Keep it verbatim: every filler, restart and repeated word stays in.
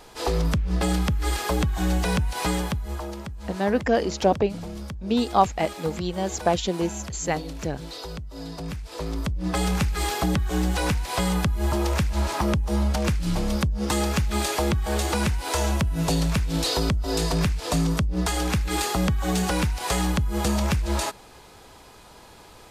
America is dropping me off at Novena Specialist Center.